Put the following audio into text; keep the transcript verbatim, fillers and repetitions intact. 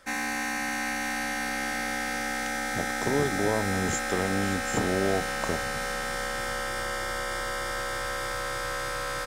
Открой главную страницу окко.